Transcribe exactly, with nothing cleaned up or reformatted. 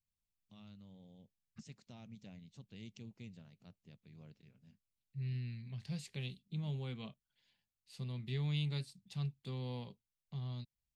あの、セクターみたいにちょっと影響を受けんじゃないかってやっぱ言われてるよね。うん、まあ確かに今思えば、その病院がちちゃんと、あ